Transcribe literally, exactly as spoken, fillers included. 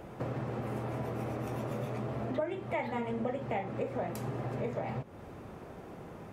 Baliktad, darling. Baliktad. This way. This way.